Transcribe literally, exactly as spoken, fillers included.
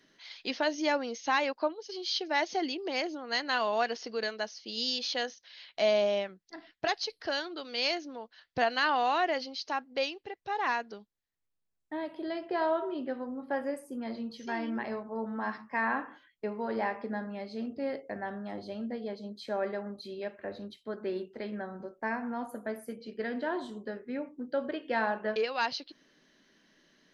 E fazia o ensaio como se a gente estivesse ali mesmo, né, na hora, segurando as fichas, é, praticando mesmo, para na hora a gente estar bem preparado. Ah, que legal, amiga. Vamos fazer assim. A gente vai, Sim. eu vou marcar, eu vou olhar aqui na minha agenda, na minha agenda e a gente olha um dia para a gente poder ir treinando, tá? Nossa, vai ser de grande ajuda, viu? Muito obrigada. Eu acho que